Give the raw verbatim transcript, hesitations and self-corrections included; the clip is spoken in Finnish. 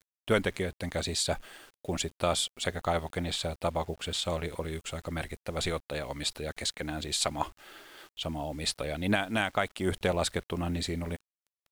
työntekijöiden käsissä, kun sitten taas sekä Kaivokenissa että Abakuksessa oli, oli yksi aika merkittävä sijoittaja-omistaja, keskenään siis sama, sama omistaja. Niin nämä kaikki yhteenlaskettuna, niin siinä oli